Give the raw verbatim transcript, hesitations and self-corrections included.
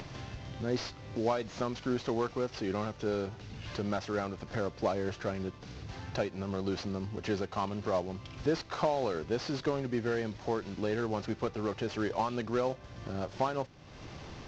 Nice wide thumb screws to work with, so you don't have to, to mess around with a pair of pliers trying to tighten them or loosen them, which is a common problem. This collar, this is going to be very important later once we put the rotisserie on the grill. Uh, final